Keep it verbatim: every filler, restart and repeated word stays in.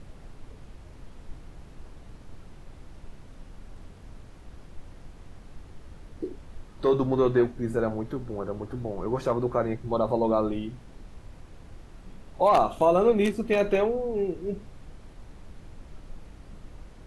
Todo mundo odeia o Chris, era muito bom, era muito bom. Eu gostava do carinha que morava logo ali. Ó, falando nisso, tem até um, um